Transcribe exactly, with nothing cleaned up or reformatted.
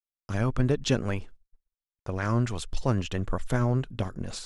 I opened it gently. The lounge was plunged in profound darkness.